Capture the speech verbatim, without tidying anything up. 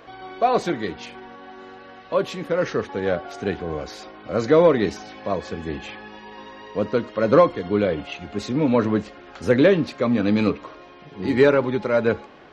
Павел Сергеевич, очень хорошо, что я встретил вас. Разговор есть, Павел Сергеевич. Вот только продрог я гуляющий, и посему, может быть, загляните ко мне на минутку. И Вера будет рада.